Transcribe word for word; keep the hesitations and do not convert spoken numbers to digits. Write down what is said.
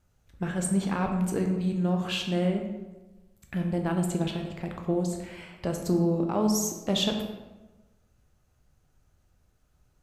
Mach es nicht abends irgendwie noch schnell, ähm, denn dann ist die Wahrscheinlichkeit groß, dass du aus erschöpft